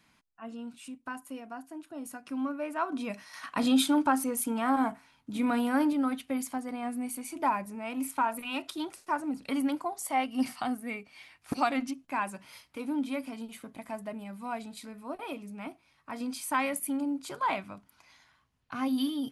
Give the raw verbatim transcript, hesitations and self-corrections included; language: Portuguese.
A gente passeia bastante com eles, só que uma vez ao dia. A gente não passeia assim, ah, de manhã e de noite para eles fazerem as necessidades, né? Eles fazem aqui em casa mesmo. Eles nem conseguem fazer fora de casa. Teve um dia que a gente foi para casa da minha avó, a gente levou eles, né? A gente sai assim, a gente leva. Aí